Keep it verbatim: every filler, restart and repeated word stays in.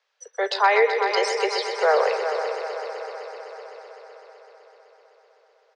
Retired from discus throwing.